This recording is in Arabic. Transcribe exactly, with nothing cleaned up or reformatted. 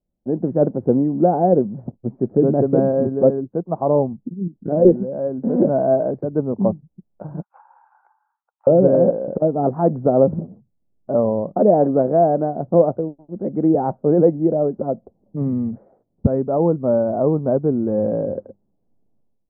انت مش عارف اساميهم؟ لا عارف، بس الفتنه بس ما ال- الفتنة حرام. ال- الفتنة أشد من القتل. ب- طيب على الحجز على طول. اه انا يا زغانه وتجريع وليله كبيره قوي ساعتها. أمم. طيب أول ما أول ما قابل آه،